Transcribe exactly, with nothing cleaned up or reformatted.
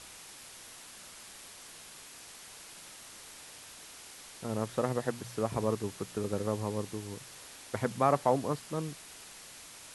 انا بصراحة بحب السباحة برضو وكنت بجربها برضو. بحب بعرف اعوم اصلا.